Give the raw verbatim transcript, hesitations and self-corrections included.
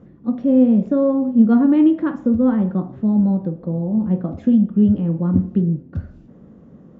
Okay, so you got how many cards to go? I got four more to go. I got three green and one pink.